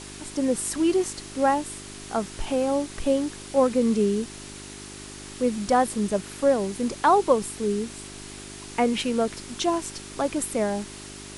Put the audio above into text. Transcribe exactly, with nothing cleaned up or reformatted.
dressed in the sweetest dress of pale pink organdy, with dozens of frills and elbow sleeves, and she looked just like a seraph.